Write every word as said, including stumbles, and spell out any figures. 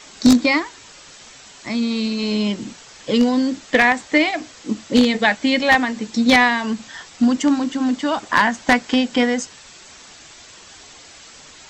mantequilla eh, en un traste y batir la mantequilla mucho, mucho, mucho hasta que quede